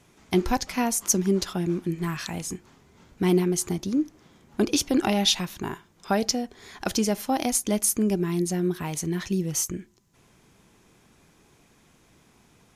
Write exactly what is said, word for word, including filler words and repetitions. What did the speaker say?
Ein Podcast zum Hinträumen und Nachreisen. Mein Name ist Nadine und ich bin euer Schaffner, heute auf dieser vorerst letzten gemeinsamen Reise nach Livingston.